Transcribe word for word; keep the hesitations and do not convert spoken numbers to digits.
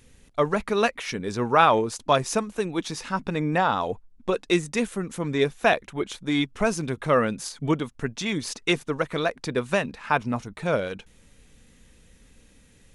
A recollection is aroused by something which is happening now, but is different from the effect which the present occurrence would have produced if the recollected event had not occurred.